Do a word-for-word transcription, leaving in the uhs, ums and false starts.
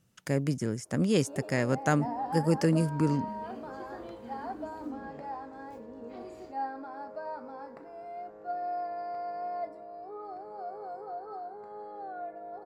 обиделась. Там есть такая, вот там какой-то у них был...